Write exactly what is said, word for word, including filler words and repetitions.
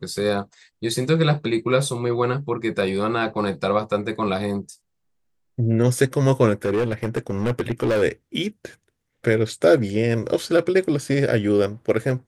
que sea. Yo siento que las películas son muy buenas porque te ayudan a conectar bastante con la gente. No sé cómo conectaría a la gente con una película de It, pero está bien. O sea, la película sí ayudan. Por ejemplo,